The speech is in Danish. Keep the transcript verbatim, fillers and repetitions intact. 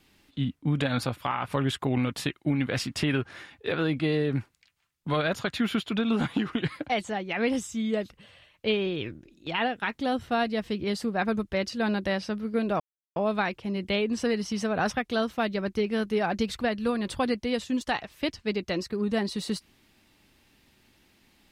i uddannelser fra folkeskolen og til universitetet. Jeg ved ikke, øh, hvor attraktivt synes du det lyder, Julie? Altså, jeg vil da sige, at øh, jeg er ret glad for, at jeg fik S U, i hvert fald på bacheloren, og da jeg så begyndte at overveje kandidaten, så vil jeg sige, så var jeg også ret glad for, at jeg var dækket der, og det ikke skulle være et lån. Jeg tror, det er det, jeg synes, der er fedt ved det danske uddannelsessystem.